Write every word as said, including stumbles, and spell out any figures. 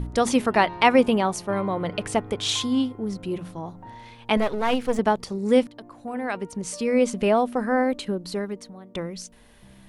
Dulce forgot everything else for a moment except that she was beautiful, and that life was about to lift a corner of its mysterious veil for her to observe its wonders.